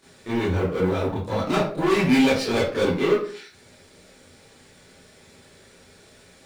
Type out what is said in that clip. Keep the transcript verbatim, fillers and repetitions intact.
मेरे घर परिवार को तोड़ना, कोई भी लक्ष्य रख करके